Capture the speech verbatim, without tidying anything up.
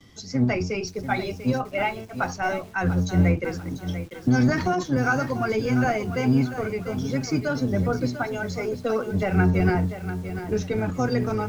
sesenta y seis, que falleció el año pasado a los ochenta y tres años. Nos deja su legado como leyenda del tenis porque con sus éxitos el deporte español se hizo internacional. Los que mejor le conocen